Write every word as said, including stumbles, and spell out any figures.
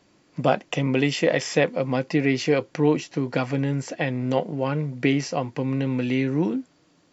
but can Malaysia accept A multiracial approach to governance and not one based on permanent Malay rule